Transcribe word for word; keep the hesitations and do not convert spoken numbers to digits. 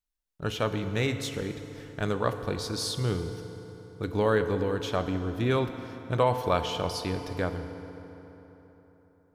or shall be made straight, and the rough places smooth. The glory of the Lord shall be revealed, and all flesh shall see it together.